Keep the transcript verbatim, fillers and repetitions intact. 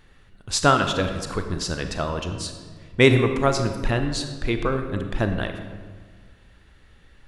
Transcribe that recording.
astonished at his quickness and intelligence, made him a present of pens, paper, and a penknife.